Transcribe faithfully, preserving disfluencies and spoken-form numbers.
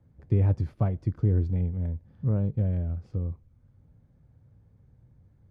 they had to fight to clear his name, and right, yeah, yeah. So